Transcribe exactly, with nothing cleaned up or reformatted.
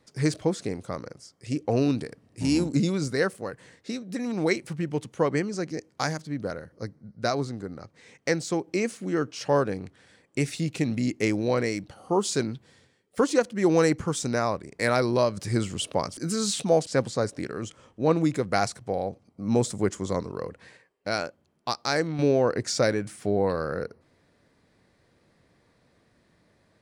His post-game comments, he owned it. He mm-hmm. he was there for it. He didn't even wait for people to probe him. He's like, I have to be better. Like, that wasn't good enough. And so if we are charting if he can be a one A person, first you have to be a one A personality. And I loved his response. This is a small sample size theater. It was one week of basketball, most of which was on the road. Uh, I- I'm more excited for